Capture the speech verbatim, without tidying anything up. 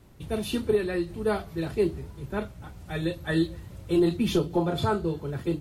estar siempre a la altura de la gente, estar al, al, en el piso, conversando con la gente.